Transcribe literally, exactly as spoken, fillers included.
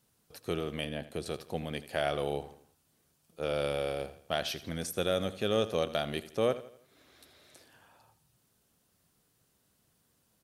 körülmények között kommunikáló másik miniszterelnök jelölt, Orbán Viktor.